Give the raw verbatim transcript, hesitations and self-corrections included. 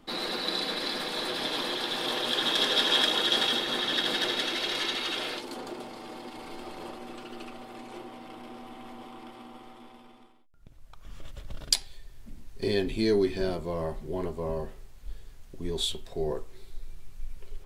And here we have our one of our wheel support